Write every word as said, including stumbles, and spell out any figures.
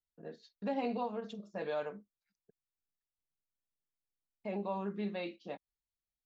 Bir de Hangover'ı çok seviyorum. Hangover bir ve iki.